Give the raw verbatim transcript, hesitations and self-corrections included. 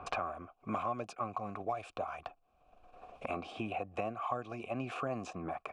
time, Muhammad's uncle and wife died, and he had then hardly any friends in Mecca.